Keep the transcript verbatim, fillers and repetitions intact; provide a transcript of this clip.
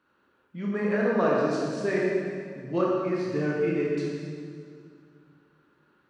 You may analyze this and say, what is there in it?